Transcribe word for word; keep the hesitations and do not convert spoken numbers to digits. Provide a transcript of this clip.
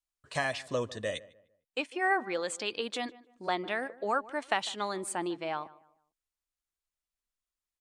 cash flow today. If you're a real estate agent, lender, or professional in Sunnyvale,